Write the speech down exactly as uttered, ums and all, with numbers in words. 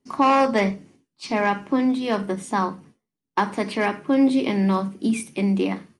called the Cherrapunji of the South, after Cherrapunji in northeast India.